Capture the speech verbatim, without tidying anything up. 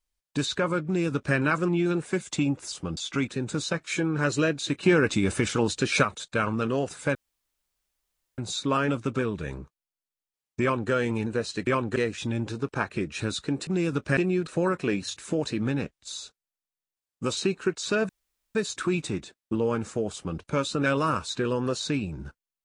discovered near the Penn Avenue and fifteenth Street intersection has led security officials to shut down the north fence line of the building. The ongoing investigation into the package has continued the continued for at least forty minutes. The Secret Service tweeted, "Law enforcement personnel are still on the scene.